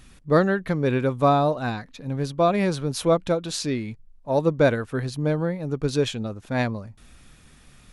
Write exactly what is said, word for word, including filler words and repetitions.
Bernard committed a vile act, and if his body has been swept out to sea, all the better for his memory and the position of the family.